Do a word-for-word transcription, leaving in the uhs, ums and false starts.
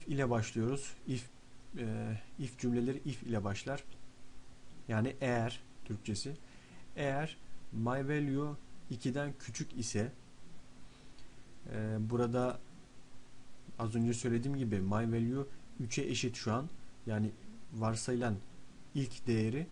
ile başlıyoruz. If e, if cümleleri if ile başlar. Yani eğer Türkçesi. Eğer my value iki'den küçük ise e, burada az önce söylediğim gibi my value üç'e eşit şu an. Yani varsayılan ilk değeri